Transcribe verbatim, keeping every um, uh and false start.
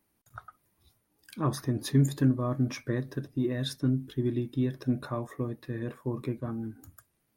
Aus den Zünften waren später die ersten privilegierten Kaufleute hervorgegangen.